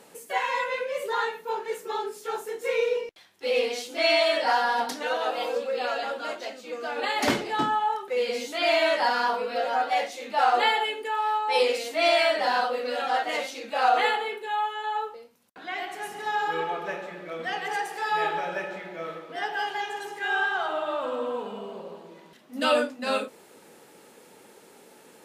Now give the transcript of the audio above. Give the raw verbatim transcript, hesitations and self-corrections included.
Sparing his life from this monstrosity. Fishmiller, no, we will not let you go. Let him go. Fishmiller, we will not let you go. Let him go. Fishmiller, we will not let you go. Let him go. Let us go. We will not let you go. Let us go. Never let you go. Never let us go. No, no.